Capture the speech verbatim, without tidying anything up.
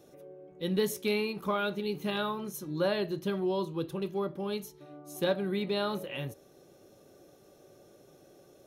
In this game, Karl-Anthony Towns led the Timberwolves with twenty-four points, seven rebounds, and